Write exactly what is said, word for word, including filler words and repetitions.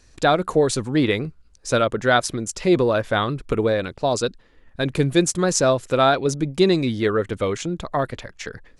Picked out a course of reading, set up a draftsman's table I found put away in a closet, and convinced myself that I was beginning a year of devotion to architecture.